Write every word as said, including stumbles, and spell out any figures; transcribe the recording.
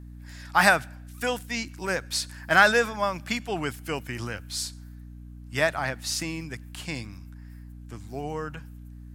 I have filthy lips, and I live among people with filthy lips. Yet I have seen the King, the Lord